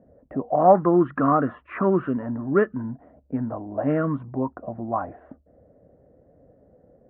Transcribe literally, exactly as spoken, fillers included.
to all those God has chosen and written in the Lamb's book of life.